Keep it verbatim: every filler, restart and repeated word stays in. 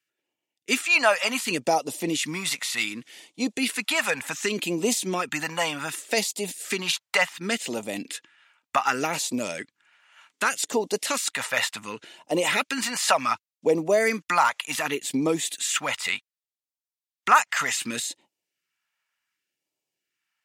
If you know anything about the Finnish music scene, you'd be forgiven for thinking this might be the name of a festive Finnish death metal event. But alas, no. That's called the Tuska Festival, and it happens in summer when wearing black is at its most sweaty. Black Christmas